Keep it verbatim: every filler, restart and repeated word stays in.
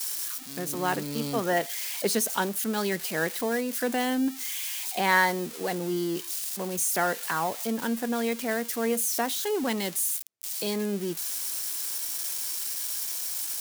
There's a lot of people that it's just unfamiliar territory for them. And when we when we start out in unfamiliar territory, especially when it's in the